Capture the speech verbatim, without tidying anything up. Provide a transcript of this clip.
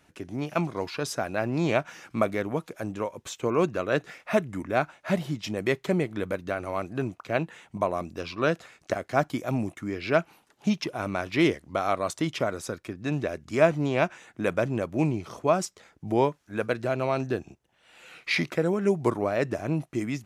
کردنی ئەم ڕەوشە سانان نییە مەگەر وەک ئەندرۆ ئەپستۆلۆ دەڵێت هەردوو لە هەر هیچ نەبێت کەمێک لە بەردانەواندن بکەن بەڵام دەژڵێت تا کاتی ئەم وتوێژە هیچ ئاماژەیەک بە ئاڕاستەی چارەسەرکردندا دیار نییە لەبەر نەبوونی خواست بۆ لە بەردانەواندن. شیکەرەوە لەو بڕوایەدان پێویست